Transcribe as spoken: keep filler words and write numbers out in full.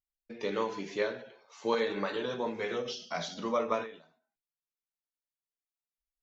El presidente no oficial fue el mayor de bomberos Asdrúbal Varela.